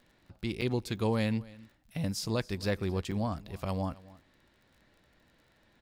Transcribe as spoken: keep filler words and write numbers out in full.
be able to go in and select exactly what you want. If I want